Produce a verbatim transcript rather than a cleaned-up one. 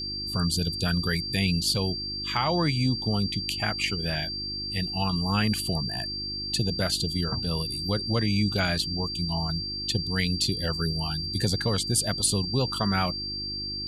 firms that have done great things. So how are you going to capture that in online format to the best of your ability? What what are you guys working on to bring to everyone? Because, of course, this episode will come out